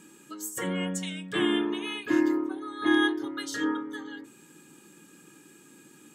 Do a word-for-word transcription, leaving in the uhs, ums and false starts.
กับเสียที่แค่นี้แค่เวลาเข้าไปฉันน้ำตา